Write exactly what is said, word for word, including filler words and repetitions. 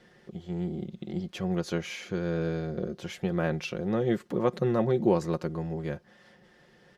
i, i ciągle coś, e, coś mnie męczy. No i wpływa to na mój głos, dlatego mówię.